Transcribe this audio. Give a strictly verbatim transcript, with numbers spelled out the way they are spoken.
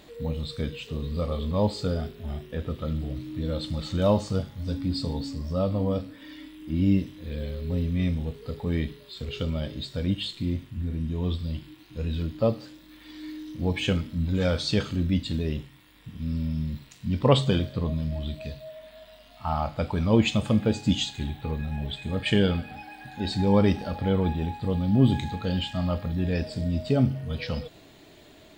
можно сказать, что зарождался этот альбом, переосмыслялся, записывался заново, и мы имеем вот такой совершенно исторический, грандиозный результат. В общем, для всех любителей не просто электронной музыки, а такой научно-фантастической электронной музыки. Вообще, если говорить о природе электронной музыки, то, конечно, она определяется не тем, на чем